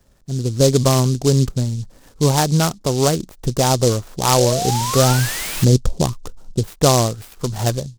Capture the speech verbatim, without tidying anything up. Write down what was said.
and the vagabond Gwynplaine, who had not the right to gather a flower in the grass, may pluck the stars from heaven.